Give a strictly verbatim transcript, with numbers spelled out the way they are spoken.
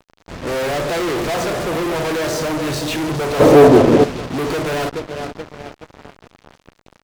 É, Ataí, faça por favor uma avaliação desse time do Botafogo no campeonato.